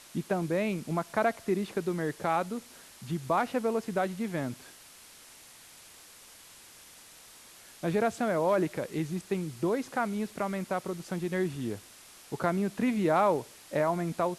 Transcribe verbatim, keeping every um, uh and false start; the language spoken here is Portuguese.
e também uma característica do mercado de baixa velocidade de vento. Na geração eólica, existem dois caminhos para aumentar a produção de energia. O caminho trivial é aumentar o